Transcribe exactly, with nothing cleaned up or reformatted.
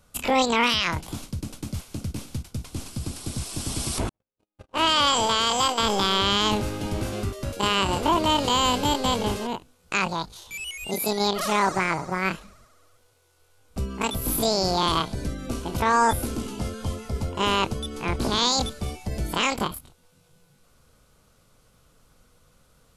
screwing around. Ah, la la la la. La la la la la la la la. Okay, you see the intro, blah blah blah. Let's see, uh, controls. Uh, okay. Sound test.